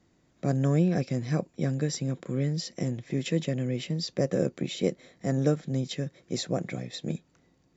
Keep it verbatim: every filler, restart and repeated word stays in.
but knowing I can help younger Singaporeans and future generations better appreciate and love nature is what drives me